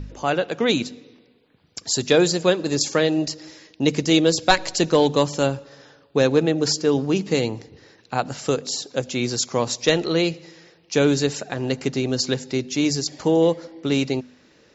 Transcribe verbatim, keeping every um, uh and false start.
Pilate agreed. So Joseph went with his friend Nicodemus back to Golgotha, where women were still weeping at the foot of Jesus' cross. Gently, Joseph and Nicodemus lifted Jesus' poor, bleeding